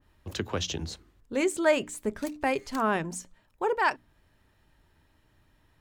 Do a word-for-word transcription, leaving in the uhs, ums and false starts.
To questions. Liz leaks the Clickbait Times. What about